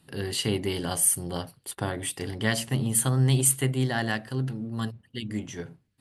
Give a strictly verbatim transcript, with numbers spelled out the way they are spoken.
e, şey değil aslında. Süper güç değil. Gerçekten insanın ne istediğiyle alakalı bir manipüle gücü.